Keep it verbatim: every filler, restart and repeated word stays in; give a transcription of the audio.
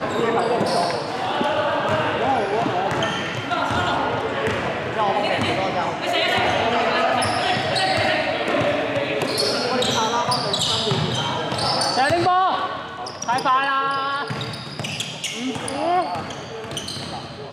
小丁波，太快啦！唔止。